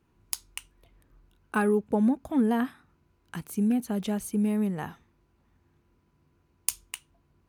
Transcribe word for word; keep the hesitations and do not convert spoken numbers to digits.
Àròpọ̀ mọ́kànlá àti mẹ́ta já sí mẹ́rìnlá.